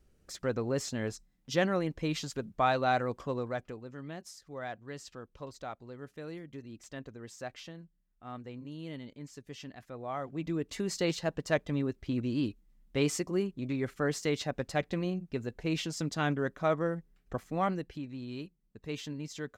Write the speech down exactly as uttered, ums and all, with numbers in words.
for the listeners, generally in patients with bilateral colorectal liver mets who are at risk for post-op liver failure due to the extent of the resection um, they need and an insufficient F L R, we do a two-stage hepatectomy with P V E. Basically, you do your first-stage hepatectomy, give the patient some time to recover, perform the P V E. The patient needs to recover